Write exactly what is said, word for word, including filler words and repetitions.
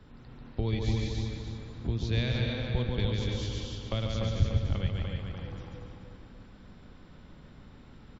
pois pusera por Deus para sempre. Amém.